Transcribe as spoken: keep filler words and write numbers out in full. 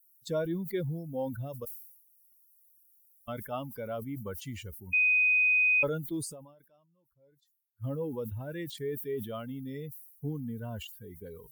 વિચાર્યું કે હું મોંઘા સમારકામ કરાવી બચી શકું, પરંતુ સમારકામનો ખર્ચ ઘણો વધારે છે તે જાણીને હું નિરાશ થઈ ગયો.